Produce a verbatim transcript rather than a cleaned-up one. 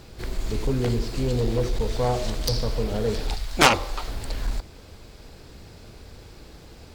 لكل مسكين نصف صاع متفق عليه. نعم.